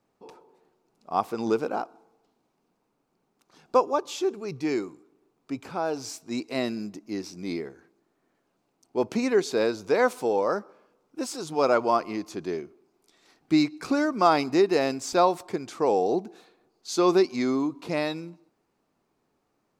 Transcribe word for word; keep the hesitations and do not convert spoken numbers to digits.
often live it up. But what should we do because the end is near? Well, Peter says, therefore, this is what I want you to do. Be clear-minded and self-controlled so that you can